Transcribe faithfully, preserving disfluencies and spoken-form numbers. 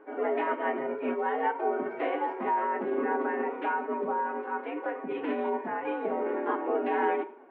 Wala ka ng tiwala, puro selos ka. Di naman nagbago ang aking pagtingin sa iyo. Ako na